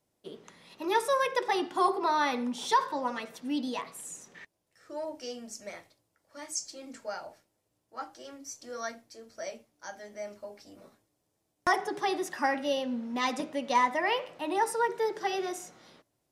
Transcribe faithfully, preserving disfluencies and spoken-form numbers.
And I also like to play Pokemon Shuffle on my three D S. Cool games, Matt. Question twelve. What games do you like to play other than Pokemon? I like to play this card game, Magic the Gathering, and I also like to play this